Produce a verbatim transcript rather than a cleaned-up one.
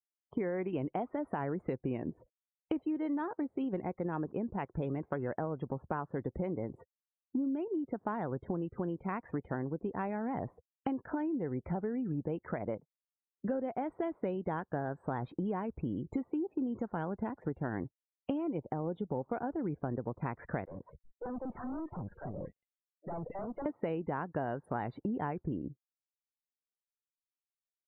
Security, and S S I recipients. If you did not receive an economic impact payment for your eligible spouse or dependents, you may need to file a twenty twenty tax return with the I R S and claim the recovery rebate credit. Go to S S A dot gov slash E I P to see if you need to file a tax return and if eligible for other refundable tax credits. Tax credits. That's S S A dot gov slash E I P.